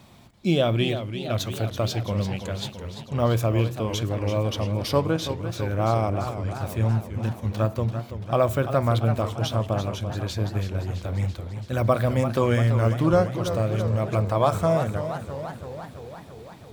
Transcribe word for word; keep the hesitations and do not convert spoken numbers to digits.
y abrir las ofertas económicas. Una vez abiertos y valorados ambos sobres, se procederá a la adjudicación del contrato a la oferta más ventajosa para los intereses del ayuntamiento. El aparcamiento en altura consta de una planta baja en la